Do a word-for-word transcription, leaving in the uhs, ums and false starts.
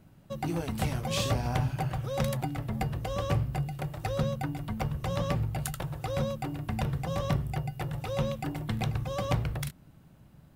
You ain't camera shy.